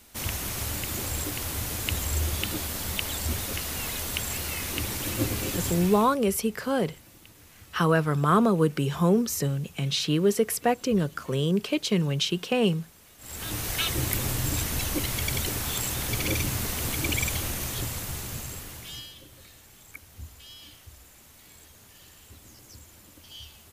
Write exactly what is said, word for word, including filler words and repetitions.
as long as he could. However, Mama would be home soon, and she was expecting a clean kitchen when she came.